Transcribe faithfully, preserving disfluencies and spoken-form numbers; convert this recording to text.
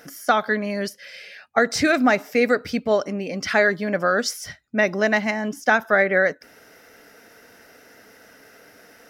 soccer news are two of my favorite people in the entire universe. Meg Linehan, staff writer at